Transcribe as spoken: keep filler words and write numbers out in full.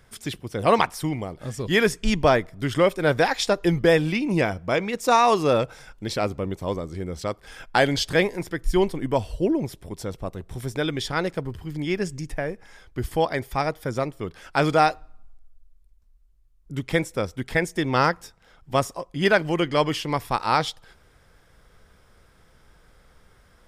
fünfzig Prozent. Hör doch mal zu, Mann. So. Jedes E-Bike durchläuft in der Werkstatt in Berlin hier, bei mir zu Hause, nicht also bei mir zu Hause, also hier in der Stadt, einen strengen Inspektions- und Überholungsprozess, Patrick. Professionelle Mechaniker beprüfen jedes Detail, bevor ein Fahrrad versandt wird. Also da, du kennst das, du kennst den Markt, was jeder wurde, glaube ich, schon mal verarscht.